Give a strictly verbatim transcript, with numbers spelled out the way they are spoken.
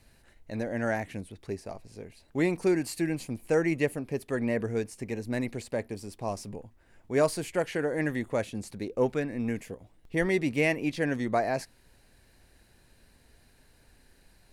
and their interactions with police officers. We included students from thirty different Pittsburgh neighborhoods to get as many perspectives as possible. We also structured our interview questions to be open and neutral. Hear Me began each interview by asking